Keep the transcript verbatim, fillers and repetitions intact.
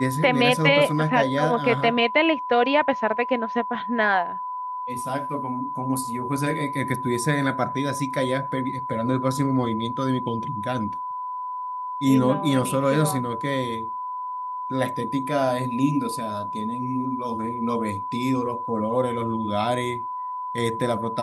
Tienes que Te escribir a esos dos mete, o personajes sea, allá, como que te ajá. mete en la historia a pesar de que no sepas nada. Exacto, como, como si yo fuese que, que- que estuviese en la partida así callado esper- esperando el próximo movimiento de mi contrincante. Y Uy, no, no, y no solo eso, buenísimo. sino que la estética es linda, o sea, tienen los, ve- los vestidos, los colores, los lugares, este, la